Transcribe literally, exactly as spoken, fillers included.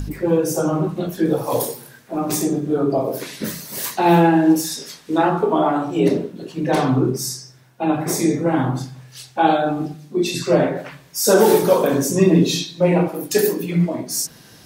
because um, I'm looking up through the hole and I'm seeing the blue above. And now I put my eye here, looking downwards, and I can see the ground, um, which is great. So what we've got then is an image made up of different viewpoints.